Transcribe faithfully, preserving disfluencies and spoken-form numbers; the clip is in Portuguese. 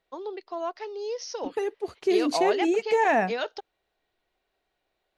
Não, não me coloca nisso. É porque eu, a gente olha, é amiga. Eu tô